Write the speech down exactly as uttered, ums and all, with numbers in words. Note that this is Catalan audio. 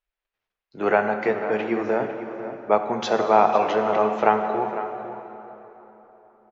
Durant aquest període va conservar el general Franco